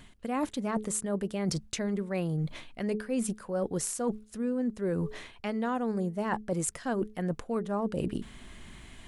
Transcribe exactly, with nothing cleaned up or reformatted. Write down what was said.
But after that, the snow began to turn to rain, and the crazy quilt was soaked through and through, and not only that, but his coat and the poor doll baby.